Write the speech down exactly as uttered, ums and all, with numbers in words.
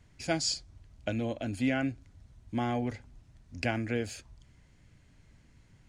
Cymdeithas yno yn fuan mawr ganrif